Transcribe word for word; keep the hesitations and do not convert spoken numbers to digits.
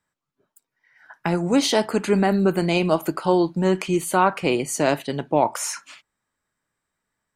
I wish I could remember the name of the cold milky sake served in a box.